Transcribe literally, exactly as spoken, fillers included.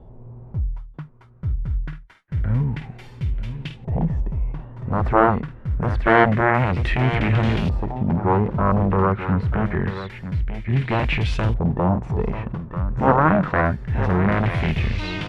Oh, tasty. That's right. This bad boy has two three hundred sixty degree omnidirectional speakers. You've got yourself a dance station. The Alarm Clock has a lot of features.